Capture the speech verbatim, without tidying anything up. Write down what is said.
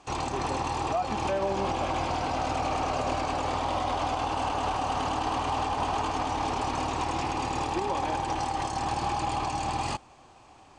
Да би trebao unutra. Bilo, ne?